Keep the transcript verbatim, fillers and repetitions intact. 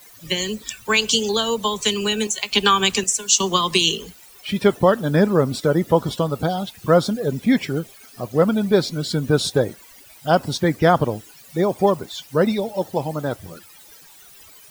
ranking low both in women's economic and social well-being. She took part in an interim study focused on the past, present, and future of women in business in this state. At the state capitol, Dale Forbes, Radio Oklahoma Network.